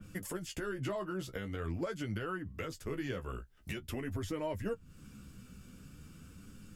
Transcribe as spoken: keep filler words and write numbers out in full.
French Terry joggers and their legendary best hoodie ever. Get twenty percent off your